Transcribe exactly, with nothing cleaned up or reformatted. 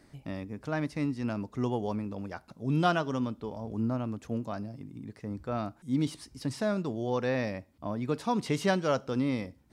네. 예, 그 클라이밋 체인지나 뭐 글로벌 워밍 너무 약간 온난화 그러면 또 어, 온난화면 좋은 거 아니야 이렇게 되니까 이미 이천십사 년도 오월에 어, 이걸 처음 제시한 줄 알았더니